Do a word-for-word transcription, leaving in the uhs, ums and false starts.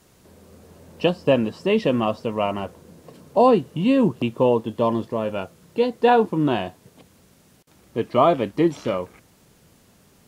Just then the station master ran up. "Oi, you!" he called to Donna's driver. "Get down from there." The driver did so.